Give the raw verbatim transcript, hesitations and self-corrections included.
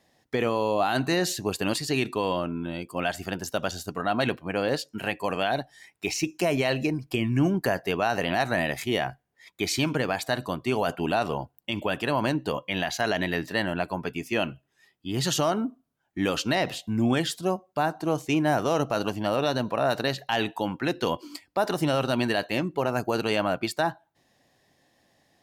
Pero antes, pues tenemos que seguir con, eh, con las diferentes etapas de este programa y lo primero es recordar que sí que hay alguien que nunca te va a drenar la energía, que siempre va a estar contigo a tu lado, en cualquier momento, en la sala, en el entreno, en la competición. Y esos son los N E P S, nuestro patrocinador, patrocinador de la temporada tres al completo, patrocinador también de la temporada cuatro de Llamada a Pista.